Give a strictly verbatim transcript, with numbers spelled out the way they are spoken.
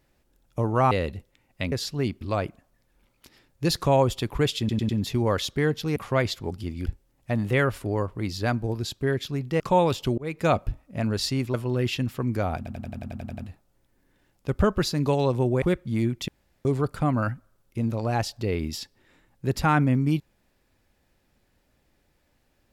arrived and asleep light. This call is to Christians who are spiritually Christ will give you, and therefore resemble the spiritually dead. The call is to wake up and receive revelation from God. The purpose and goal of Awake equip you to overcomer in the last days. The time immediately